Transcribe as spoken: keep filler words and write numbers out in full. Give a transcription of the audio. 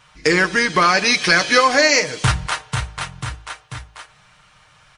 Everybody clap your hands.